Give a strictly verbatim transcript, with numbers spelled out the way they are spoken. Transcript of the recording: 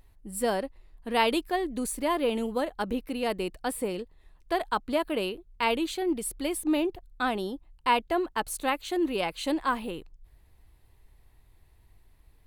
जर रॅडिकल दुसऱ्या रेणूवर अभिक्रिया देत असेल तर आपल्याकडे ॲडिशन डिस्प्लेसमेंट आणि ॲटम ॲब्स्ट्रॅक्शन रिॲक्शन आहे.